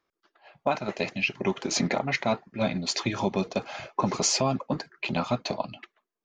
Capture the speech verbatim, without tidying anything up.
Weitere technische Produkte sind Gabelstapler, Industrieroboter, Kompressoren und Generatoren.